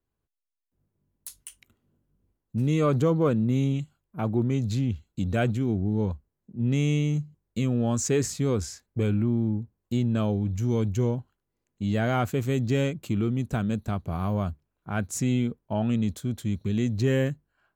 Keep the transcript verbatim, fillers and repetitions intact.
Ní Ọjọ́bọ̀ ní aago méjì ìdájí òwúrọ̀ ní ìwọ̀n Celsius pẹ̀lú ìnà ojú ọjọ́, ìyára afẹ́fẹ́ jẹ́ kìlómítà mẹ́ta per hour àti ọ̀rìnnìtútù ìpele jẹ́